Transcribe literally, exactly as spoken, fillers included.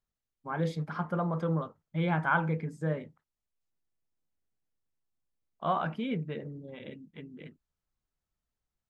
معلش انت حتى لما تمرض هي هتعالجك ازاي؟ اه اكيد، لان ال- ال-